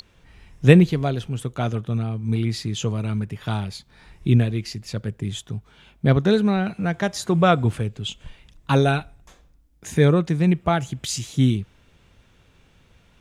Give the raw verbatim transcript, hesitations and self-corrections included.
Δεν είχε βάλει ας πούμε, στο κάδρο το να μιλήσει σοβαρά με τη Χάς ή να ρίξει τις απαιτήσεις του. Με αποτέλεσμα να, να κάτσει στον πάγκο φέτος. Αλλά θεωρώ ότι δεν υπάρχει ψυχή